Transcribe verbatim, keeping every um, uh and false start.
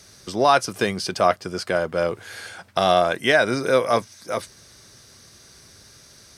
There's lots of things to talk to this guy about. Uh, yeah, this is a, a, a